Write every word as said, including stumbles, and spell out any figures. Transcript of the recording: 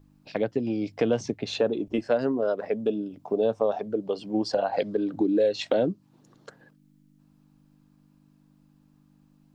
الحاجات الكلاسيك الشرقي دي فاهم. انا بحب الكنافه، بحب البسبوسه، بحب الجلاش فاهم.